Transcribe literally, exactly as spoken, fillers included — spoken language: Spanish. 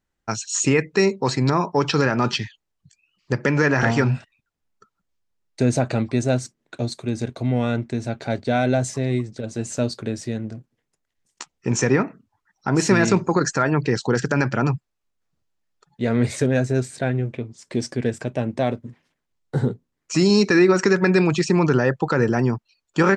las siete o si no, ocho de la noche. Depende de la región. Ah, entonces acá empieza a os- a oscurecer como antes, acá ya a las seis ya se está oscureciendo. ¿En serio? A mí se me hace un Sí, poco extraño que oscurezca tan temprano. y a mí se me hace extraño que, os- que oscurezca tan tarde. Sí, te digo, es que depende muchísimo de la época del año. Yo